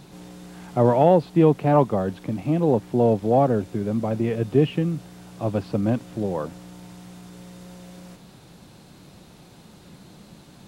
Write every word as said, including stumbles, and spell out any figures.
Our all-steel cattle guards can handle a flow of water through them by the addition of a cement floor.